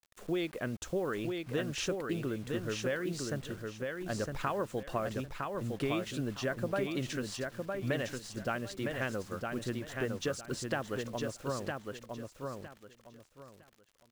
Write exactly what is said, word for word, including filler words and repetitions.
Whig and Tory Whig then and shook Tory, England to her very England center, her very and a powerful party, and a powerful engaged party, in the Jacobite interest, Jacobite menaced interest, the dynasty of Hanover, which had been just established on the throne.